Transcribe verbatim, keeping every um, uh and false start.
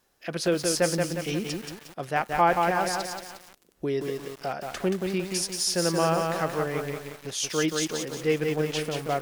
episode seventy-eight of that podcast with uh, Twin Peaks Cinema covering the Straight Story, the David Lynch film about